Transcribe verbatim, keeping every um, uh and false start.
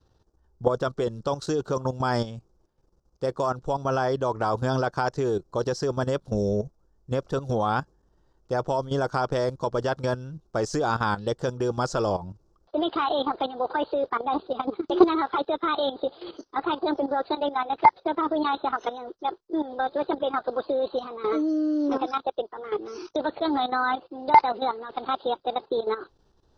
บ่จำเป็นต้องซื้อเครื่องนุ่งใหม่แต่ก่อนพวงมาลัยดอกดาวเฮืองราคาถูกก็จะซื้อมาเน็บหูเน็บถึงหัวแต่พอมีราคาแพงก็ประหยัดเงินไปซื้ออาหารและเครื่องดื่มมาฉลองไม่ขายเองครับก็ยังบ่ค่อยซื้อปานใดเสียแต่ขนาดเฮาขายเสื้อผ้าเองสิเอาขายเครื่องเป็นเวิร์คชั่นได้น้อยนะครับเสื้อผ้าผู้ใหญ่สิเฮาก็ยังแบบอืมบ่ว่าจำเป็นเฮาก็บ่ซื้อสิหั่นนะมันก็น่าจะเป็นประมาณนั้นคือว่าเครื่องน้อยๆยอดดาวเฮืองเนาะคันถ้าเทียบแต่ละปีเนาะ